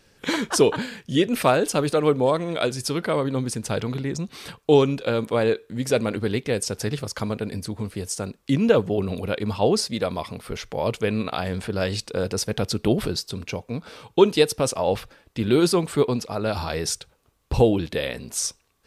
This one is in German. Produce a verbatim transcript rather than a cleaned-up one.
So, jedenfalls habe ich dann heute Morgen, als ich zurückkam, habe ich noch ein bisschen Zeitung gelesen und äh, weil, wie gesagt, man überlegt ja jetzt tatsächlich, was kann man dann in Zukunft jetzt dann in der Wohnung oder im Haus wieder machen für Sport, wenn einem vielleicht äh, das Wetter zu doof ist zum Joggen. Und jetzt pass auf, die Lösung für uns alle heißt Pole Dance.